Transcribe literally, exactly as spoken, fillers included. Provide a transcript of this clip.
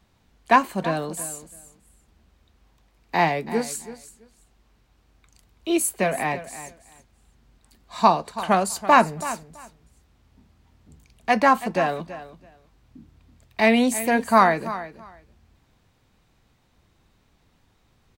daffodils, eggs, Easter eggs, hot cross buns, a daffodil, an Easter card.